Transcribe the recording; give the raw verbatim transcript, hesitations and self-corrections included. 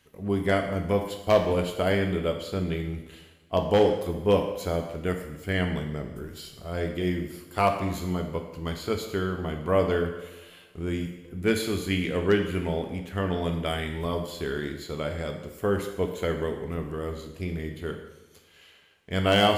we got my books published, I ended up sending a bulk of books out to different family members. I gave copies of my book to my sister, my brother. The this is the original Eternal Undying Love series that I had, the first books I wrote whenever I was a teenager. And I